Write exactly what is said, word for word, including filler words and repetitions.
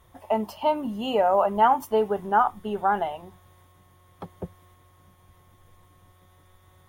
and Tim Yeo announced they would not be running.